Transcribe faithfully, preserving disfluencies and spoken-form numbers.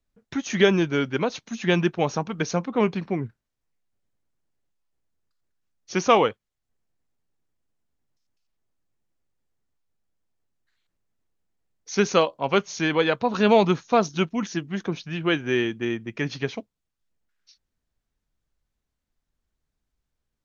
plus tu gagnes de- des matchs, plus tu gagnes des points. C'est un peu, ben, c'est un peu comme le ping-pong. C'est ça, ouais. C'est ça. En fait, c'est, il y a pas vraiment de phase de poule, c'est plus, comme je te dis, ouais, des, des, des qualifications.